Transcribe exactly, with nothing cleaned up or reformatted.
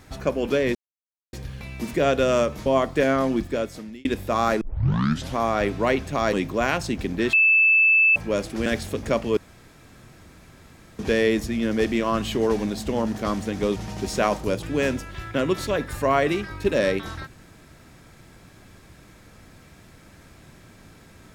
couple of days. We've got uh, walk down, we've got some knee to thigh, thigh, right thigh, glassy condition. West wind next couple of days, you know, maybe onshore when the storm comes and goes to southwest winds. Now it looks like Friday, today,